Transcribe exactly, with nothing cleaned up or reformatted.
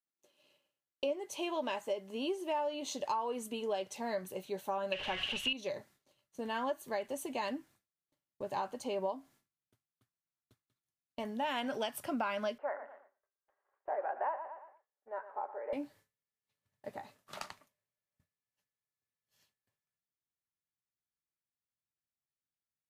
In the table method, these values should always be like terms if you're following the correct procedure. So now let's write this again without the table. And then let's combine like terms. Sorry about that. Not cooperating. Okay.